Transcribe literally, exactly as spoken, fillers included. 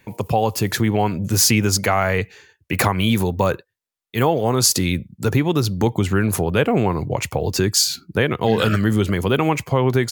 the politics. We want to see this guy become evil. But in all honesty, the people this book was written for, they don't want to watch politics. They don't, or, and the movie was made for, they don't watch politics.